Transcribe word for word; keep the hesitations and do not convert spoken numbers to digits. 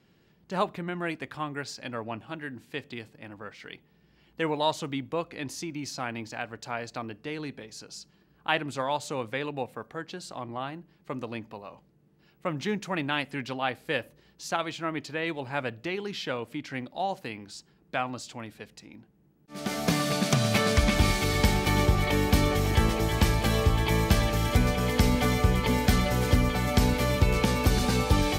to help commemorate the Congress and our one hundred fiftieth anniversary. There will also be book and C D signings advertised on a daily basis. Items are also available for purchase online from the link below. From June twenty-ninth through July fifth, Salvation Army Today will have a daily show featuring all things Boundless twenty fifteen.